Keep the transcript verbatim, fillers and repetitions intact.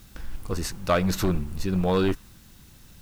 because it's dying soon. You see the monolith